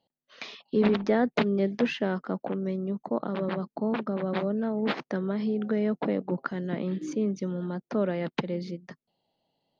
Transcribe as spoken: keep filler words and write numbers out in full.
Ibi byatumye dushaka kumenya uko aba bakobwa babona ufite amahirwe yo kwegukana intsinzi mu matora ya Perezida